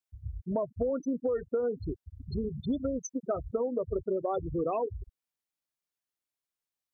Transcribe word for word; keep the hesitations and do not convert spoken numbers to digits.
uma fonte importante de diversificação da propriedade rural,